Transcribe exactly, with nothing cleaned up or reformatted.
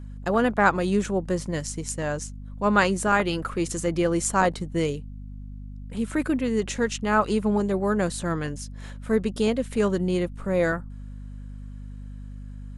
I went about my usual business, he says, while my anxiety increased as I daily sighed to thee. He frequented the church now even when there were no sermons, for he began to feel the need of prayer.